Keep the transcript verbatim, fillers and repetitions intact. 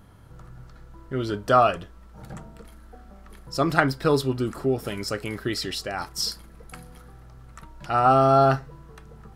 It was a dud. Sometimes pills will do cool things, like increase your stats. Uh...